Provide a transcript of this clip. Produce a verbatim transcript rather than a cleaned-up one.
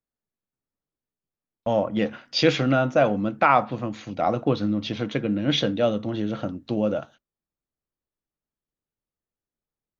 哦，也其实呢，在我们大部分复杂的过程中，其实这个能省掉的东西是很多的。